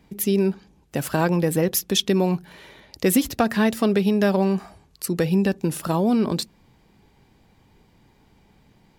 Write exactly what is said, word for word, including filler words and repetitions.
der Fragen der Selbstbestimmung, der Sichtbarkeit von Behinderung, zu behinderten Frauen und